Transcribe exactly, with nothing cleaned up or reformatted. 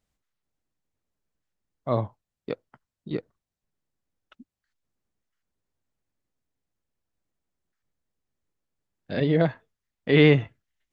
اه. ي- ي- ايوه. ايه.